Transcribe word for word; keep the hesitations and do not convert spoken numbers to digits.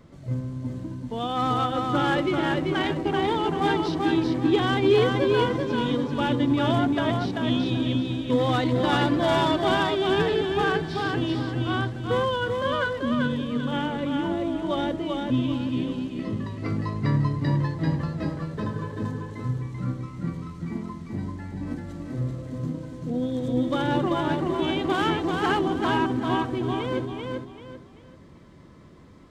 Заветной строчки я изъяснил подметочки, только новой подшив, а кто-то милою отбил. У ворот